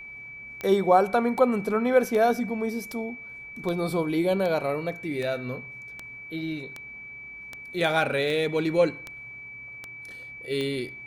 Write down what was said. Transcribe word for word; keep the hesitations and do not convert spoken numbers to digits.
E igual también cuando entré a la universidad, así como dices tú, pues nos obligan a agarrar una actividad, ¿no? Y, y agarré voleibol. Y